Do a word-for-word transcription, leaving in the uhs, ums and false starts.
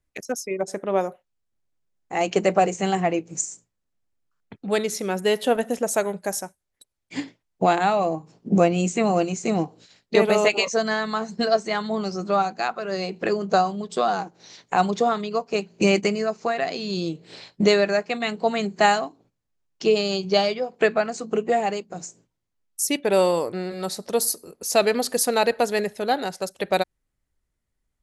Esas sí, las he probado. Ay, ¿qué te parecen las arepas? Buenísimas. De hecho, a veces las hago en casa. Wow, buenísimo, buenísimo. Yo Pero pensé que eso nada más lo hacíamos nosotros acá, pero he preguntado mucho a, a muchos amigos que, que he tenido afuera y de verdad que me han comentado que ya ellos preparan sus propias arepas. sí, pero nosotros sabemos que son arepas venezolanas, las preparamos.